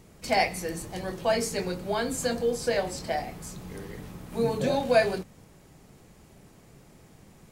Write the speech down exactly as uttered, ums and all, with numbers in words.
taxes and replace them with one simple sales tax. We will do away with